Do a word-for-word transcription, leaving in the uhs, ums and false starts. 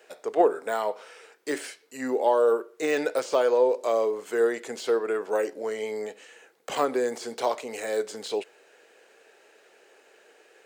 at the border. Now, if you are in a silo of very conservative right-wing pundits and talking heads and social